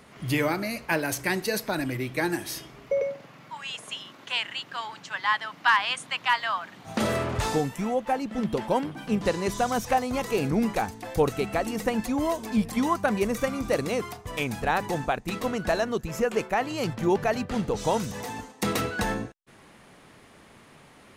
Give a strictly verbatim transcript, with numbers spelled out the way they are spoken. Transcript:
Llévame a las canchas panamericanas. Uy, sí, qué rico un cholado pa' este calor. Con Cubo Cali punto com, Internet está más caleña que nunca, porque Cali está en Cubo y Cubo también está en Internet. Entra a compartir y comentar las noticias de Cali en Cubo Cali punto com.